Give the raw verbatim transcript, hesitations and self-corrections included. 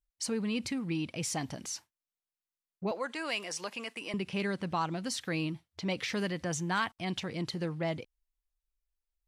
So we would need to read a sentence. What we're doing is looking at the indicator at the bottom of the screen to make sure that it does not enter into the red.